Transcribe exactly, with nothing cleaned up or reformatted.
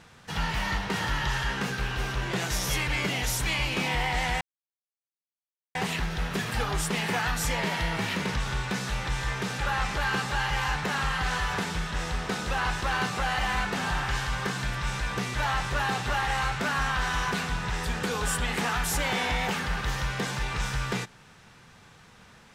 Siebie nie śmieje, tylko uśmiecham się. Ba, ba, ba, ra, ba. Ba, ba, ba, ra, ba. Ba, ba, ba, ra, ba. Tylko uśmiecham się.